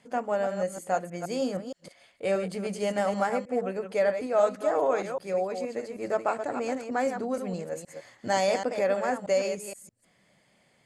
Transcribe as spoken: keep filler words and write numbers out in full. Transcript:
tá morando nesse estado vizinho, eu dividia na uma república, o que era pior do que é hoje, porque hoje eu ainda divido apartamento com mais duas meninas. Na época eram umas dez.